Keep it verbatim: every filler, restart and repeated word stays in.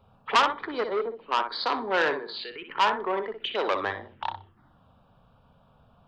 Promptly at eight o'clock, somewhere in the city, I'm going to kill a man.